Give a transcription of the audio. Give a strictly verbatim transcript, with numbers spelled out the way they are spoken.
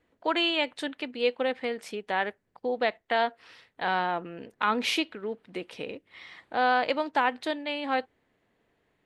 করেই একজনকে বিয়ে করে ফেলছি, তার খুব একটা আম, আংশিক রূপ দেখে, আহ, এবং তার জন্যেই হয়তো